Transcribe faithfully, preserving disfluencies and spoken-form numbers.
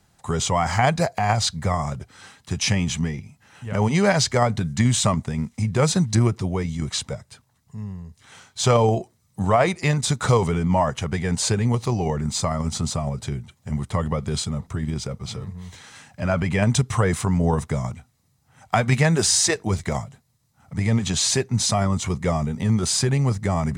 Chris. So I had to ask God to change me. Yep. Now, when you ask God to do something, he doesn't do it the way you expect. Mm. So right into COVID in March, I began sitting with the Lord in silence and solitude. And we've talked about this in a previous episode. Mm-hmm. And I began to pray for more of God. I began to sit with God. I began to just sit in silence with God. And in the sitting with God,